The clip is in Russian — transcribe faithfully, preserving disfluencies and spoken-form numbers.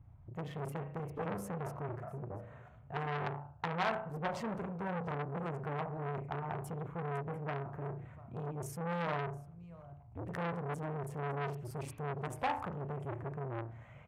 Это шестьдесят пять плюс или сколько там? А, она с большим трудом там была с головой о телефоне Сбербанка и сумела до кого-то дозвониться, что существует доставка для таких, как она.